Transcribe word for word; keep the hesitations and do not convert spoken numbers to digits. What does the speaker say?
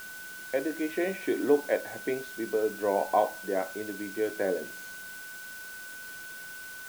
Education should look at helping people draw out their individual talents.